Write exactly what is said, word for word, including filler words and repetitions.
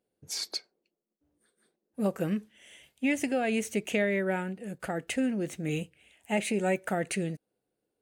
Welcome. Years ago, I used to carry around a cartoon with me. I actually like cartoons.